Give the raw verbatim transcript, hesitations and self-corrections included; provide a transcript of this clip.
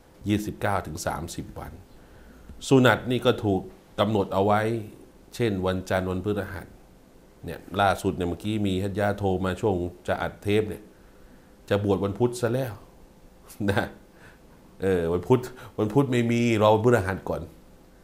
ยี่สิบเก้าถึงสามสิบวันสุนัตนี่ก็ถูกกำหนดเอาไว้เช่นวันจันทร์วันพฤหัสเนี่ยล่าสุดเนี่ยเมื่อกี้มีฮัจญาโทรมาช่วงจะอัดเทปเนี่ยจะบวชวันพุธซะแล้วนะเออวันพุธวันพุธไม่มีรอวันพฤหัสก่อน